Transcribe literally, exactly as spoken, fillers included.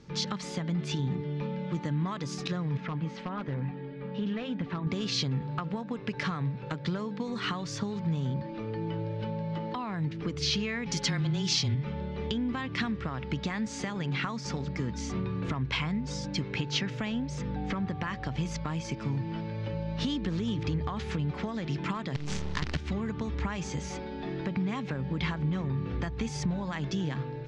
of seventeen, with a modest loan from his father, he laid the foundation of what would become a global household name. Armed with sheer determination, Ingvar Kamprad began selling household goods, from pens to picture frames, from the back of his bicycle. He believed in offering quality products at affordable prices, but never would have known that this small idea